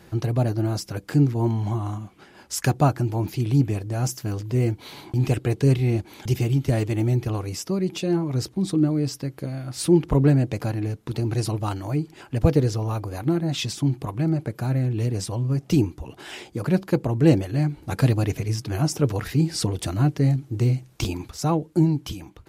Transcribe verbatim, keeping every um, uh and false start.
întrebarea dumneavoastră, când vom scăpa, când vom fi liberi de astfel de interpretări diferite a evenimentelor istorice, răspunsul meu este că sunt probleme pe care le putem rezolva noi, le poate rezolva guvernarea și sunt probleme pe care le rezolvă timpul. Eu cred că problemele la care vă referiți dumneavoastră vor fi soluționate de timp sau în timp.